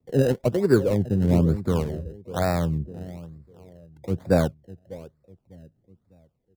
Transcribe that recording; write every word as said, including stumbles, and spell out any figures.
Uh, I think if there's anything around the story, um, it's that